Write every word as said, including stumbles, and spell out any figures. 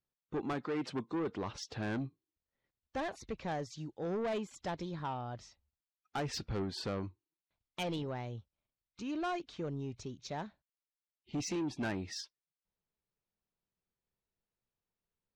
But my grades were good last term. That's because you always study hard. I suppose so. Anyway, do you like your new teacher? He seems nice.